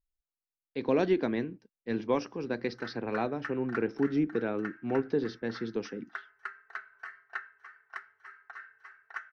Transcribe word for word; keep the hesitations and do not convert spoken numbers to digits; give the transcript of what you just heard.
Ecològicament, els boscos d'aquesta serralada són un refugi per a moltes espècies d'ocells.